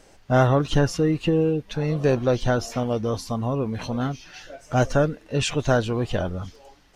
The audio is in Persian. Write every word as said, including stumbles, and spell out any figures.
به هر حال کسایی که تو این وبلاگ هستن و داستانها رو میخونن قطعا عشق رو تجربه کردن.